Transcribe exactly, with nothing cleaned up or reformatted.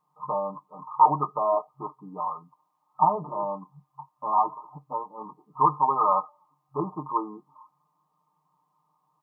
and, and throw the back fifty yards. I agree. And, and, I, and, and George Valera basically